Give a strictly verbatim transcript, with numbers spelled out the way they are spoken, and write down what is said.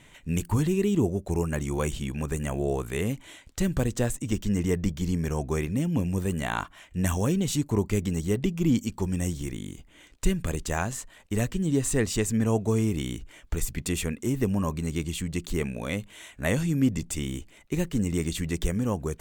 Nĩ kwĩrĩgĩrĩirwo gũkorwo na riũa ihiũ mũthenya wothe, temperatures igĩkinyeria digrii mĩrongo ĩrĩ na ĩmwe mũthenya, na hwaĩ-inĩ cikũrũke nginyagia digrii ikũmi na igĩrĩ. Temperatures irakinyeria Celsius mĩrongo ĩrĩ, precipitation ĩ thĩ mũno nginyagia gĩcunjĩ kĩa ĩmwe, nayo humidity ĩgakinyeria gĩcunjĩ kĩa mĩrongo